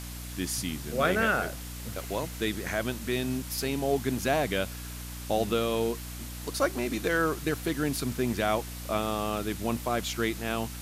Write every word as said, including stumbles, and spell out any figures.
this season. Why they not? Have, well, they haven't been same old Gonzaga, although looks like maybe they're they're figuring some things out. Uh, they've won five straight now.